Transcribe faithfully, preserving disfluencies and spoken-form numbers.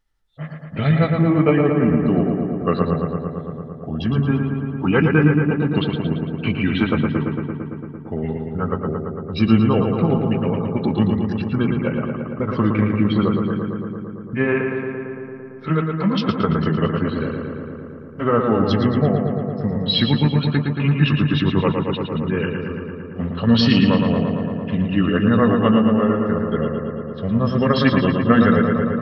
大学、大学院と、がさ、こう自分でこうやりたいこととしてこう研究してたんですよ。こう、なんかこう、自分の興味が湧くことをどんどん突き詰めるみたいな、なんかそういう研究をしてたんですよ。で、それが楽しかったんですよ、学生時代。だからこう、自分も、その仕事として研究職っていう仕事があったんで、楽しい今の研究をやりながらお金がもらえるってなったら、そんな素晴らしいことないじゃないですか。